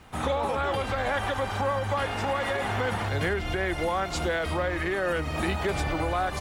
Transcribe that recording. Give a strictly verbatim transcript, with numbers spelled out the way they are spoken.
Oh, that was a heck of a throw by Troy Aikman. And here's Dave Wannstedt right here, and he gets to relax.